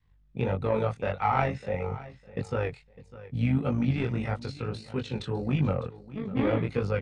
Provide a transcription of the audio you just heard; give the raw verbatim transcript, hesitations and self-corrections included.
you know, going off that I thing, it's like you immediately have to sort of switch into a we mode, you know, because like